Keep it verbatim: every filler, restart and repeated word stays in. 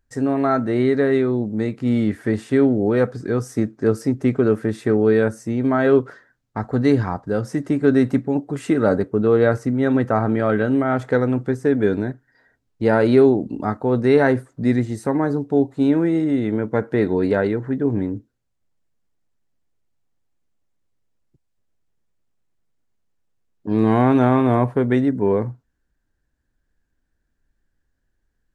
Desci numa ladeira, eu meio que fechei o olho. a pe- Eu, se- eu senti quando eu fechei o olho assim, mas eu acordei rápido. Aí eu senti que eu dei tipo uma cochilada. Quando eu olhei assim, minha mãe tava me olhando, mas acho que ela não percebeu, né? E aí eu acordei, aí dirigi só mais um pouquinho e meu pai pegou. E aí eu fui dormindo. Não, não, não, foi bem de boa.